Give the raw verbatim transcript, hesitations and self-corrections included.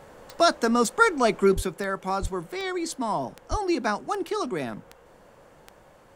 But the most bird-like groups of theropods were very small, only about one kilogram.